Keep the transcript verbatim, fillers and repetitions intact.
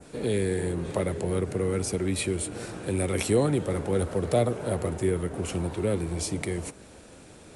Eh, para poder proveer servicios en la región y para poder exportar a partir de recursos naturales. Así que